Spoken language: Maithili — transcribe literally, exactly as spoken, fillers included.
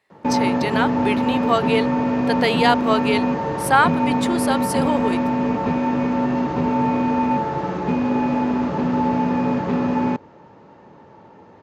छै, जेना बिढ़नी भऽ गेल, ततैया भऽ गेल, साँप बिच्छू सभ सेहो होइत।